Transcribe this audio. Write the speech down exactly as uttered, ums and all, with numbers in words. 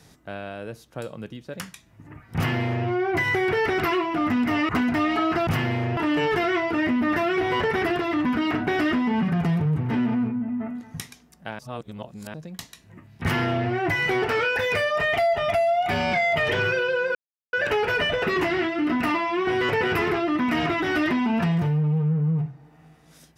Uh, let's try it on the deep setting. Uh, how you're not in that setting.